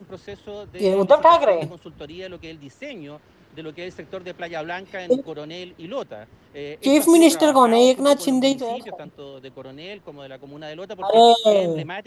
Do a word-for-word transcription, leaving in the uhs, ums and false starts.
proceso de consultoría de lo que es el diseño de lo que es el sector de Playa Blanca en Coronel y Lota. Eh, Chief Minister को ने एक नाथ Shinde tanto de Coronel como de la comuna de Lota porque es emblemático